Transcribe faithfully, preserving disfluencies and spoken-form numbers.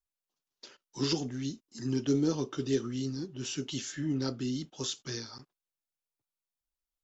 Aujourd'hui, il ne demeure que des ruines de ce qui fut une abbaye prospère.